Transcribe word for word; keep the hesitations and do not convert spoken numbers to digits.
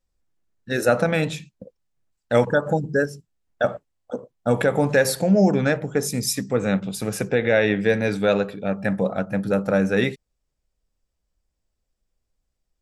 Exatamente. É o que acontece. É, é o que acontece com o muro, né? Porque assim, se, por exemplo, se você pegar aí Venezuela que há tempo, há tempos atrás aí,